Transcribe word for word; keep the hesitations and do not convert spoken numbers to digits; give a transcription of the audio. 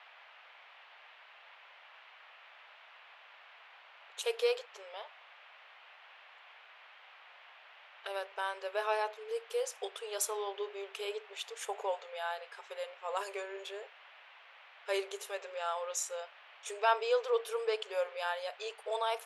Çekya'ya gittin mi? Evet, ben de ve hayatımda ilk kez otun yasal olduğu bir ülkeye gitmiştim. Şok oldum yani kafelerini falan görünce. Hayır, gitmedim ya orası. Çünkü ben bir yıldır oturum bekliyorum yani. Ya ilk on ay